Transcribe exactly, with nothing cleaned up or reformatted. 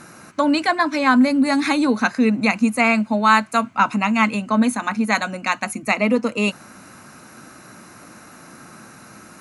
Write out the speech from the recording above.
ตรงนี้กำลังพยายามเร่งเรื่องให้อยู่ค่ะคืออย่างที่แจ้งเพราะว่าเจ้าอ่าพนักงานเองก็ไม่สามารถที่จะดำเนินการตัดสินใจได้ด้วยตัวเอง